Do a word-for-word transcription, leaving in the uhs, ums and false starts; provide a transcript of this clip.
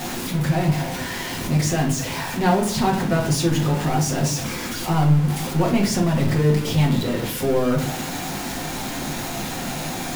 Okay, makes sense. Now let's talk about the surgical process. Um, what makes someone a good candidate for